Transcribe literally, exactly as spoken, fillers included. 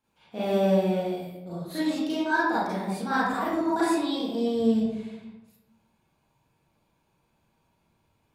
えーっと、そういう実験があったっていう話、まあ、だいぶ昔に、えー